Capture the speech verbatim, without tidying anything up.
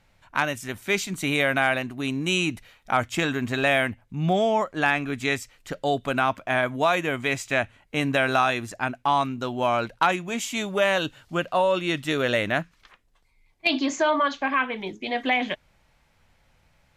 And it's a deficiency here in Ireland. We need our children to learn more languages to open up a wider vista in their lives and on the world. I wish you well with all you do, Elena. Thank you so much for having me. It's been a pleasure.